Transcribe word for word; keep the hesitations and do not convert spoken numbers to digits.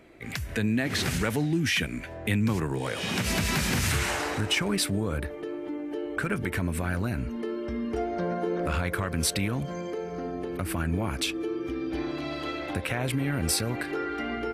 The next revolution in motor oil. The choice wood could have become a violin. The high carbon steel, a fine watch. The cashmere and silk,